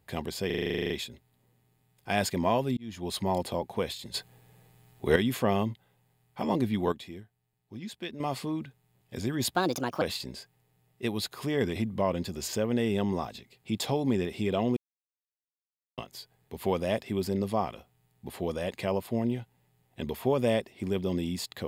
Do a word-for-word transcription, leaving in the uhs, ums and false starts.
conversation. I ask him all the usual small talk questions. Where are you from? How long have you worked here? Will you spit in my food? As he responded to my questions, it was clear that he'd bought into the seven a m logic. He told me that he had only months. Before that, he was in Nevada. Before that, California. And before that, he lived on the East Coast.